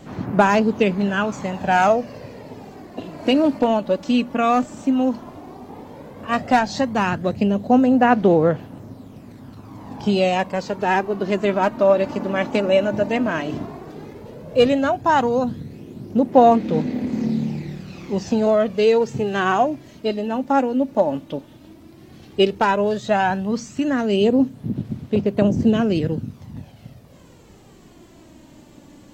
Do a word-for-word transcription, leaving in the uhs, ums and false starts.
bairro Terminal Central. Tem um ponto aqui próximo à caixa d'água, aqui no Comendador, que é a caixa d'água do reservatório aqui do Marta Helena da DEMAI. Ele não parou no ponto. O senhor deu o sinal, ele não parou no ponto. Ele parou já no sinaleiro, porque tem um sinaleiro.